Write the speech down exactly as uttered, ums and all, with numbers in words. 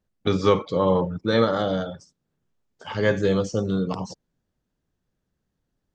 بالظبط اه، هتلاقي بقى حاجات زي مثلا العصر.